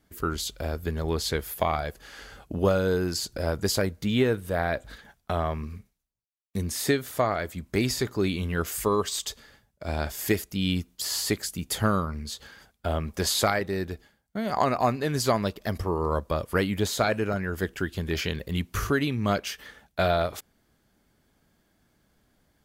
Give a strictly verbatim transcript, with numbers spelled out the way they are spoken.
for uh, Vanilla Civ five was uh, this idea that um, in Civ five, you basically, in your first uh, fifty, sixty turns, um, decided on, on, and this is on like Emperor or above, right? You decided on your victory condition, and you pretty much uh,